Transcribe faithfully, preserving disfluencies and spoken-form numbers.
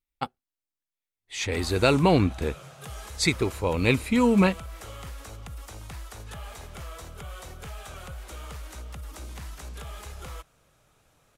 Scese dal monte, si tuffò nel fiume